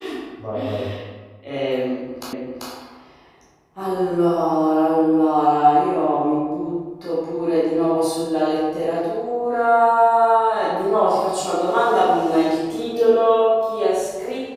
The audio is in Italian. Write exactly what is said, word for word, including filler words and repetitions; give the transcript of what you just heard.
Vai, vai. Ehm, allora, allora, io mi butto pure di nuovo sulla letteratura. Di nuovo ti faccio una domanda con il titolo: chi ha scritto